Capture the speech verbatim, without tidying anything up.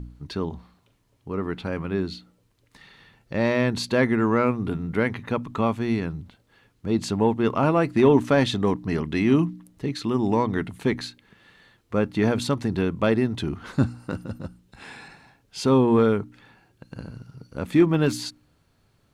until whatever time it is, and staggered around and drank a cup of coffee and made some oatmeal. I like the old-fashioned oatmeal. Do you? It takes a little longer to fix, but you have something to bite into. So uh, uh, a few minutes